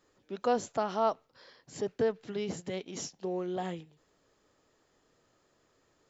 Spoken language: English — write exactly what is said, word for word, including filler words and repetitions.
because StarHub certain place there is no line